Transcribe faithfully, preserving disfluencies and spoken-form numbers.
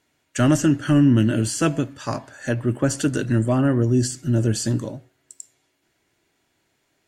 Jonathan Poneman of Sub Pop had requested that Nirvana release another single.